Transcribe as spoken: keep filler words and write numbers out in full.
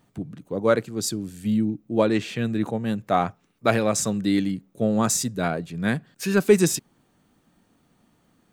público. Agora que você ouviu o Alexandre comentar da relação dele com a cidade, né? Você já fez esse